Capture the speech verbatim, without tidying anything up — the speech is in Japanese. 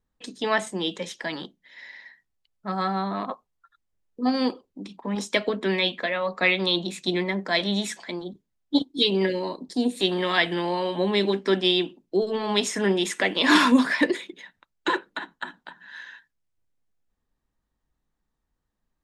聞きますね、確かに。ああ、もう離婚したことないからわからないですけど、なんかあれですかね。金銭の、金銭のあの、揉め事で大揉めするんですかね。わかんない。